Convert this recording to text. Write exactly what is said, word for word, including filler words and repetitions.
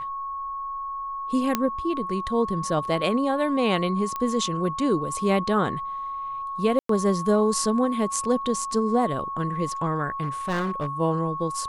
He had repeatedly told himself that any other man in his position would do as he had done. Yet it was as though someone had slipped a stiletto under his armor and found a vulnerable spot.